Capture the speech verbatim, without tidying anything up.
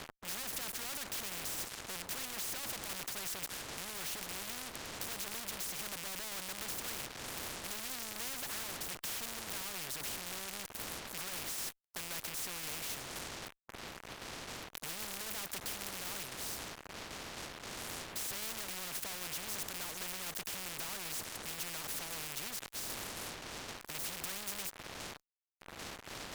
lift after other kings, and putting yourself upon the place of rulership. Will you pledge allegiance to him above all? And number three, will you live out the kingdom values of humility, grace, and reconciliation? Will you live out the kingdom values? Saying that you want to follow Jesus but not living out the kingdom values means you're not following Jesus. And if he brings me